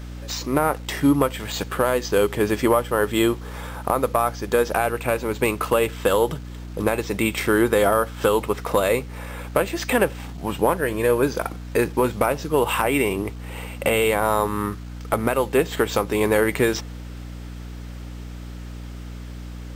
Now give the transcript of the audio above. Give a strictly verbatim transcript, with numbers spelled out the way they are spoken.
It's not too much of a surprise though, because if you watch my review, on the box it does advertise them as being clay filled, and that is indeed true. They are filled with clay. But I just kind of was wondering, you know, was it was Bicycle hiding a um, a metal disc or something in there? Because